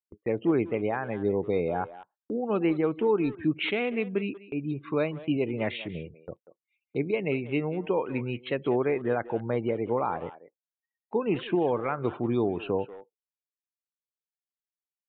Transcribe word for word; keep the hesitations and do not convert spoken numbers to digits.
letteratura italiana ed europea, uno degli autori più celebri ed influenti del Rinascimento e viene ritenuto l'iniziatore della commedia regolare. Con il suo Orlando Furioso